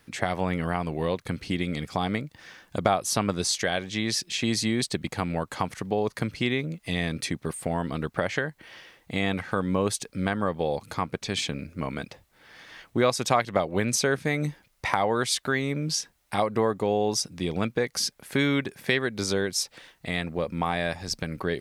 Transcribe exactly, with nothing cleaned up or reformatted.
traveling around the world competing and climbing, about some of the strategies she's used to become more comfortable with competing and to perform under pressure, and her most memorable competition moment. We also talked about windsurfing, power screams, outdoor goals, the Olympics, food, favorite desserts, and what Maya has been grateful